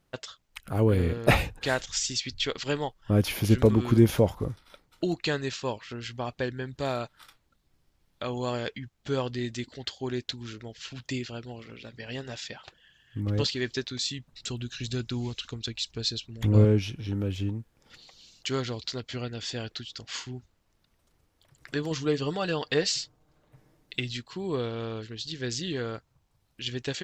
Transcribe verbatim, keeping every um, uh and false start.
quatre, Ah ouais. euh, quatre, six, huit, tu vois, vraiment, Ouais, tu faisais je pas beaucoup me... d'efforts, quoi. Aucun effort, je, je me rappelle même pas avoir eu peur des, des contrôles et tout, je m'en foutais vraiment, je- j'avais rien à faire. Je Ouais. pense qu'il y avait peut-être aussi une sorte de crise d'ado, un truc comme ça qui se passait à ce moment-là. Ouais, j- j'imagine. Tu vois, genre, t'en as plus rien à faire et tout, tu t'en fous. Mais bon, je voulais vraiment aller en S, et du coup, euh, je me suis dit, vas-y, euh, je vais taffer